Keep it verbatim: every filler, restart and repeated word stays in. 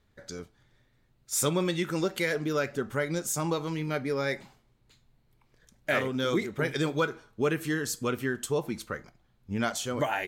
Some women you can look at and be like, they're pregnant. Some of them you might be like, I hey, don't know we, if you're pregnant. Then what? What if you're what if you're twelve weeks pregnant? You're not showing. Right.